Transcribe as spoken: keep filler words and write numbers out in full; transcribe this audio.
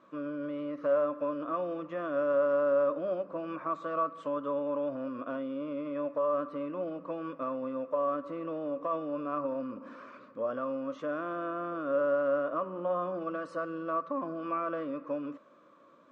ميثاق أو جاءوكم حصرت صدورهم أن يقاتلوكم أو يقاتلوا قومهم ولو شاء الله لسلطهم عليكم